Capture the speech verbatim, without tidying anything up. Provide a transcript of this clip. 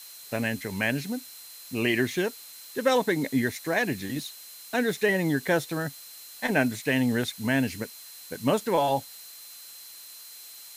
financial management, leadership, developing your strategies, understanding your customer, and understanding risk management. But most of all,